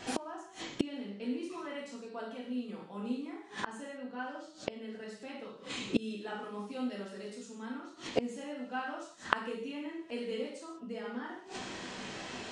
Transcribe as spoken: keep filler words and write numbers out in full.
homófobas tienen el mismo derecho que cualquier niño o niña a ser educados en el respeto y la promoción de los derechos humanos, en ser educados a que tienen el derecho de amar